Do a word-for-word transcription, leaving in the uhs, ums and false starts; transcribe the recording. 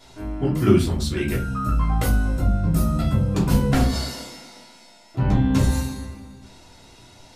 und Lösungswege.